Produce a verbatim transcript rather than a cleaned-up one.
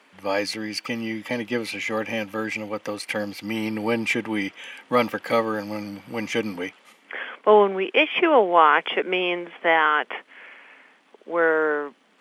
advisories. Can you kind of give us a shorthand version of what those terms mean? When should we run for cover and when, when shouldn't we? Well, when we issue a watch, it means that we're